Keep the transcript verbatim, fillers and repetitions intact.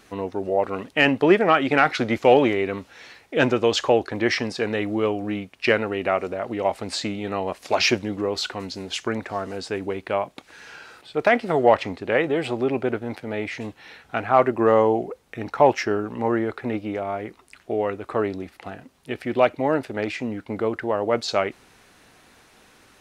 don't overwater them. And believe it or not, you can actually defoliate them under those cold conditions and they will regenerate out of that. We often see, you know, a flush of new growth comes in the springtime as they wake up. So thank you for watching today. There's a little bit of information on how to grow and culture Murraya Carnegii, or the curry leaf plant. If you'd like more information, you can go to our website,